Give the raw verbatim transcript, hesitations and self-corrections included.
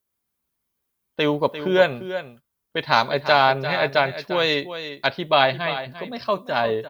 ติวกับเพื่อน ไปถามอาจารย์ ให้อาจารย์ช่วยอธิบายให้ ผมก็ไม่เข้าใจ